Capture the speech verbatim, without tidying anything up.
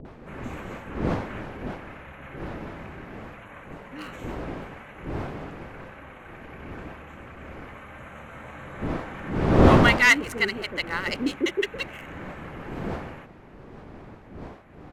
Oh my god, he's gonna hit the guy.